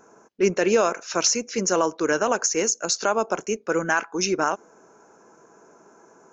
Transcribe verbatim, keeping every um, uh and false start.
L'interior, farcit fins a l'altura de l'accés, es troba partit per un arc ogival.